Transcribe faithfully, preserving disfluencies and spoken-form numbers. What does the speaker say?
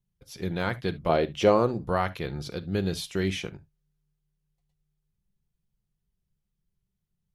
It's enacted by John Bracken's administration.